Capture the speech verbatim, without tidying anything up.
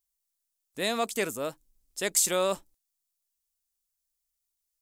電話来てるぞ。チェックしろ。